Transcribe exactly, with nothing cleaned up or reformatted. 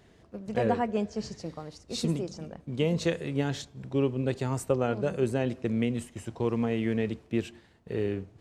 Bir de evet. daha genç yaş için konuştuk. İkisi Şimdi, için de. Genç yaş grubundaki hastalarda Hı. özellikle menisküsü korumaya yönelik bir e,